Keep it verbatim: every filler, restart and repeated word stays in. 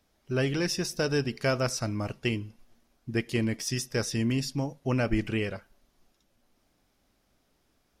La iglesia está dedicada a San Martín, de quien existe asimismo una vidriera.